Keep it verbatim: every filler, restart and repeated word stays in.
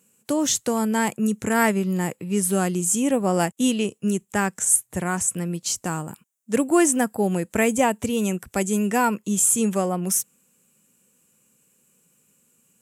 то, что она неправильно визуализировала или не так страстно мечтала. Другой знакомый, пройдя тренинг по деньгам и символам успеха,